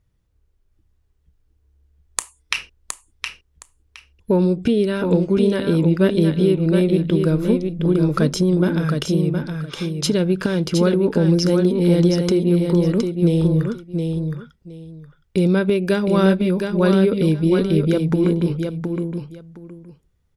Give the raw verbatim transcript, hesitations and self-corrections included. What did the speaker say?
Omupiira ogulina ebiba ebyeru n'ebiddugavu guli mu katimba akeeru. Kirabika nti waliwo omuzannyi eyali atebye ggoolo n'enywa. Emabega waabyo waliyo ebire ebya bbululu.